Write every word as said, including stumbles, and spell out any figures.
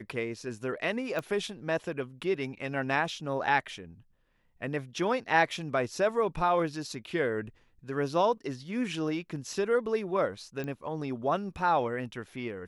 case, is there any efficient method of getting international action? And if joint action by several powers is secured, the result is usually considerably worse than if only one power interfered.